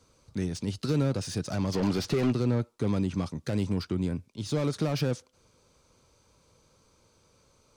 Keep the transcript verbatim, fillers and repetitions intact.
Nee, ist nicht drinne, das ist jetzt einmal so im System drinne, können wir nicht machen, kann ich nur stornieren. Ich so, alles klar, Chef.